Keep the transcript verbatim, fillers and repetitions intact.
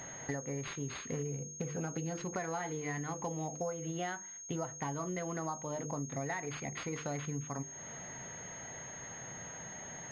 lo que decís, eh, es una opinión súper válida, ¿no? Como hoy día, digo, hasta dónde uno va a poder controlar ese acceso a esa información.